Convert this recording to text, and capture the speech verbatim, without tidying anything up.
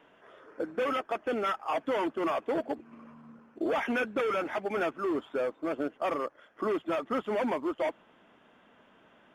الدولة قالت لنا اعطوهم انتم نعطوكم، واحنا الدولة نحبوا منها فلوس اثناش شهر، فلوسنا فلوسهم هم فلوس